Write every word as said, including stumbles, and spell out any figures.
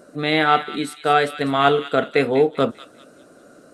में आप इसका इस्तेमाल करते हो कभी?